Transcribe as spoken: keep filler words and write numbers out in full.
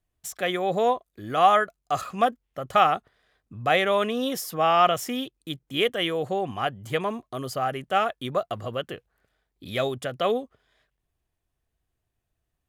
वयस्कयोः Lord Ahmed तथा बैरोनीस्वारसी इत्येतयोः माध्यमम् अनुसारिता इव अभवत्, यौ च तौ